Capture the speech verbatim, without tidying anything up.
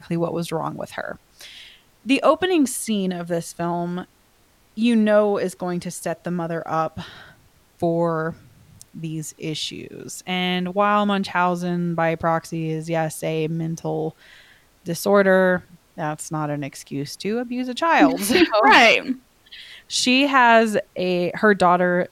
exactly what was wrong with her. The opening scene of this film, you know, is going to set the mother up for these issues. And while Munchausen by proxy is, yes, a mental disorder, that's not an excuse to abuse a child. So, right. She has a, her daughter